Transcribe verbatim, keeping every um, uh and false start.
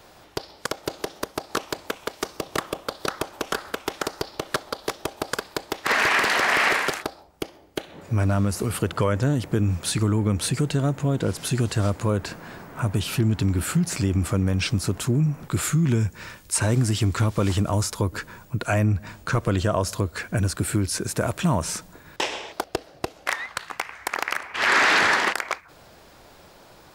Mein Name ist Ulfried Geuter, ich bin Psychologe und Psychotherapeut. Als Psychotherapeut habe ich viel mit dem Gefühlsleben von Menschen zu tun. Gefühle zeigen sich im körperlichen Ausdruck und ein körperlicher Ausdruck eines Gefühls ist der Applaus.